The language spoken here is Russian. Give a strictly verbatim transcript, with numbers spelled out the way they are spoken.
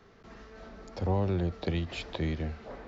тролли три четыре